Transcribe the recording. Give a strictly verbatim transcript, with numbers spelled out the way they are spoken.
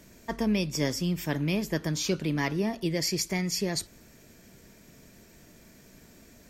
a metges i infermers d'atenció primària i d'assistència